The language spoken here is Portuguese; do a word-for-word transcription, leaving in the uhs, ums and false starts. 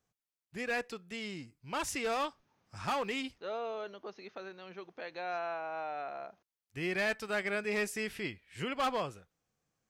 Direto de Maceió, Raoni. Oh, eu não consegui fazer nenhum jogo pegar. Direto da Grande Recife, Júlio Barbosa.